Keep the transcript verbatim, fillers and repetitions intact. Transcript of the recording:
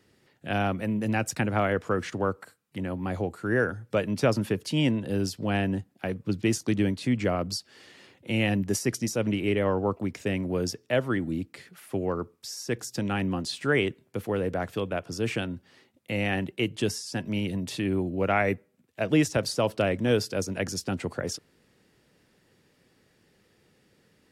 Um, and, and that's kind of how I approached work, you know, my whole career. But in two thousand fifteen is when I was basically doing two jobs, and the sixty, seventy, eight hour work week thing was every week for six to nine months straight before they backfilled that position. And it just sent me into what I at least have self-diagnosed as an existential crisis.